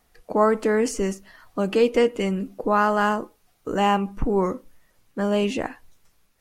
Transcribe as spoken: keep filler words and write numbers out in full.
Quarters is located in Kuala Lumpur, Malaysia.